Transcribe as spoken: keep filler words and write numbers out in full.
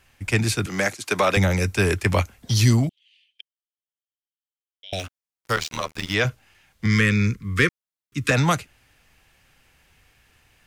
kendte, så det mærkeligste var dengang, at uh, det var You. Person of the Year. Men hvem i Danmark